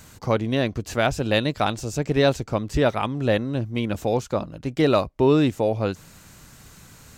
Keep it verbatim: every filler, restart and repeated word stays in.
koordinering på tværs af landegrænser, så kan det altså komme til at ramme landene, mener forskeren. Og det gælder både i forhold